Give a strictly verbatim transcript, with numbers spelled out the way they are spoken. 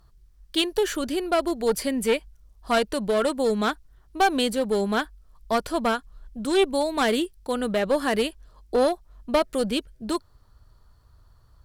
কিন্তু সুধীনবাবু বোঝেন যে হয়তো বড় বৌমা বা মেজ বৌমা অথবা দুই বৌমারই কোনো ব্যবহারে ও বা প্রদীপ দুঃখ